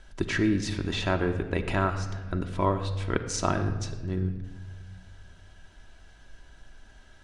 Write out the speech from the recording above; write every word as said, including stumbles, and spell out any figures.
the trees for the shadow that they cast, and the forest for its silence at noon.